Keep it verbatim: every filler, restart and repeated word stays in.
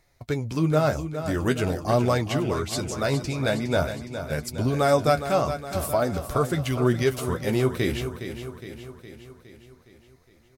Shopping Blue Nile, the original online jeweler since nineteen ninety-nine. That's Blue Nile dot com to find the perfect jewelry gift for any occasion.